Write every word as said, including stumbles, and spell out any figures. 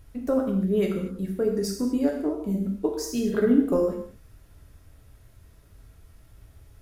escrito en griego y fue descubierto en Oxirrinco.